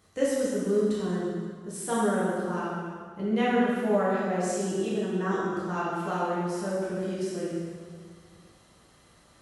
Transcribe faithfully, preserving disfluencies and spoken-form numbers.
This was the bloom time, the summer of the cloud, and never before had I seen even a mountain cloud flowering so profusely.